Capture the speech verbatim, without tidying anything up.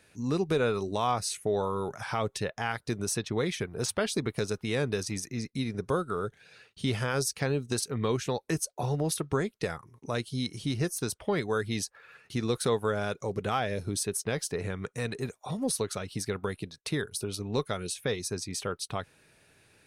little bit at a loss for how to act in the situation, especially because at the end, as he's, he's eating the burger, he has kind of this emotional, it's almost a breakdown. Like he, he hits this point where he's, he looks over at Obadiah, who sits next to him, and it almost looks like he's going to break into tears. There's a look on his face as he starts talking.